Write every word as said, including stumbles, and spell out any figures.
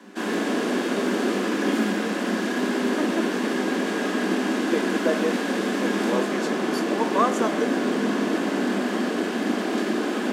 Vazgeçebilirsin ama bazen de